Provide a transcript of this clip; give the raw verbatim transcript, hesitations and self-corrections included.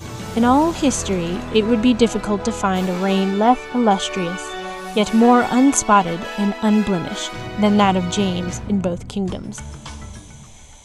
In all history, it would be difficult to find a reign less illustrious, yet more unspotted and unblemished than that of James in both kingdoms.